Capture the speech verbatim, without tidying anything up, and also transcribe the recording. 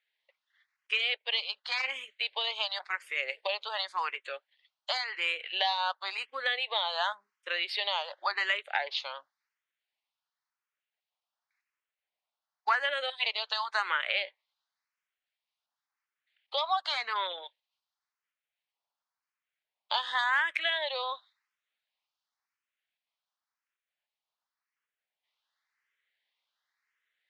¿Qué, pre- ¿Qué tipo de genio prefieres? ¿Cuál es tu genio favorito? ¿El de la película animada tradicional o el de live action? ¿Cuál de los dos genios te gusta más? ¿Eh? ¿Cómo que no? Ajá, claro.